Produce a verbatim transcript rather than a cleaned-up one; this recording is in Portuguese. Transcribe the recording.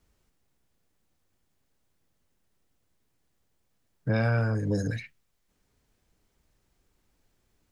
Ah, é verdade.